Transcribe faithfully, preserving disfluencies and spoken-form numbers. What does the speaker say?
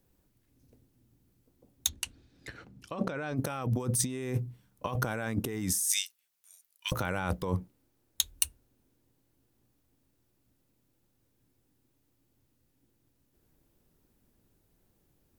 Ọkara nke abụọ tie ọkara nke isii bụ ọkara atọ.